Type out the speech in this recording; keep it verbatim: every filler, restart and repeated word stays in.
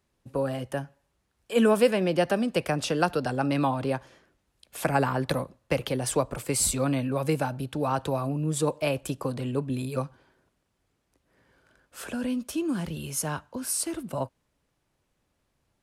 poeta, e lo aveva immediatamente cancellato dalla memoria, fra l'altro perché la sua professione lo aveva abituato a un uso etico dell'oblio. Florentino Arisa osservò